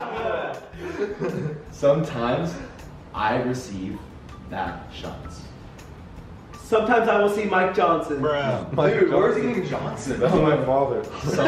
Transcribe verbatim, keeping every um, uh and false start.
Sometimes I receive back shots. Sometimes I will see Mike Johnson. Bruh. Mike Dude, Johnson. Where's he getting Johnson? That's my father.